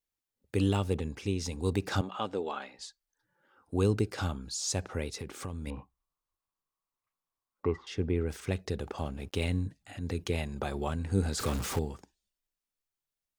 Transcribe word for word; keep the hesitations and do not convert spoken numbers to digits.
beloved and pleasing, will become otherwise, will become separated from me. This should be reflected upon again and again by one who has gone forth.